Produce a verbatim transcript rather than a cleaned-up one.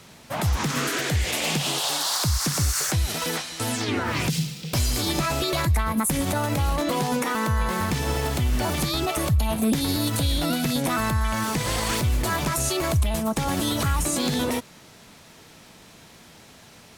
きらびやかなストロボがときめく エルイーディー が私の手を取り走る